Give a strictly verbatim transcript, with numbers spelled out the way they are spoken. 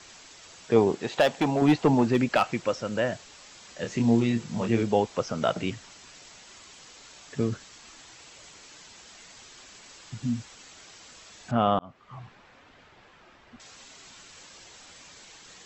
तो इस टाइप की मूवीज तो मुझे भी काफी पसंद है, ऐसी मूवीज मुझे भी बहुत पसंद आती है। तो हाँ